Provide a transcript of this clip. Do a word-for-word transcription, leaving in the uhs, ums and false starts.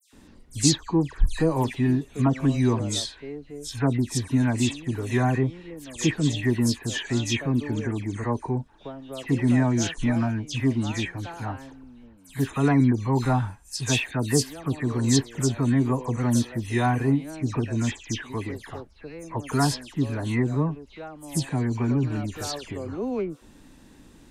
Biskup Teofil Matulionis, zabity z nienawiści do wiary w tysiąc dziewięćset sześćdziesiątym drugim roku, kiedy miał już niemal dziewięćdziesiąt lat. Wychwalajmy Boga za świadectwo tego niestrudzonego obrońcy wiary i godności człowieka. Oklaski dla Niego i całego ludu litewskiego.